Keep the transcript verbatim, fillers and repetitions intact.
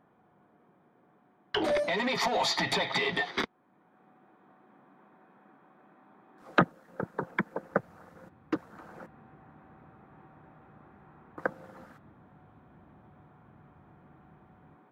Enemy force detected.